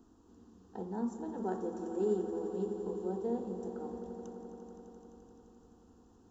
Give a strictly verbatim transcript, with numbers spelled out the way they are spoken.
Announcement about the delay were made over the intercom.